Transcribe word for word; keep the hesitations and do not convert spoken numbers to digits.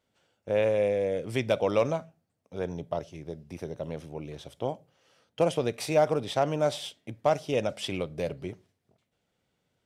Ε, Βίντα Κολώνα. Δεν υπάρχει, δεν τίθεται καμία αμφιβολία σε αυτό. Τώρα στο δεξί άκρο της άμυνας υπάρχει ένα ψηλό ντέρμπι.